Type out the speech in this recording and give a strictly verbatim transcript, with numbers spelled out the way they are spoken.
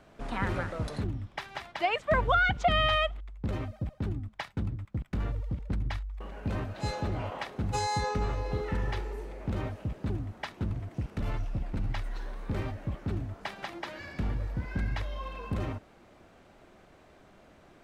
camera. Thanks for watching!